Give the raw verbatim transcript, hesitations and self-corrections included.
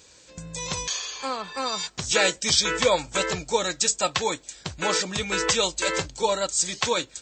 Я и ты живем в этом городе с тобой. Можем ли мы сделать этот город святой?